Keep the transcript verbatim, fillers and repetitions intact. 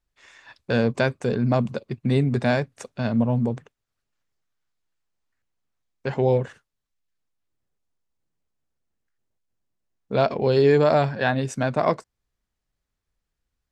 آه، بتاعت المبدأ. اتنين بتاعت آه، مروان بابلو. في حوار. لا، وايه بقى يعني سمعتها اكتر.